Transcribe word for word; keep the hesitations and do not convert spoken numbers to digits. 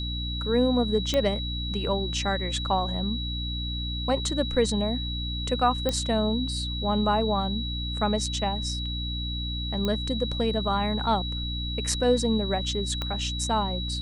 groom of the gibbet, the old charters call him, went to the prisoner, took off the stones, one by one, from his chest, and lifted the plate of iron up, exposing the wretch's crushed sides.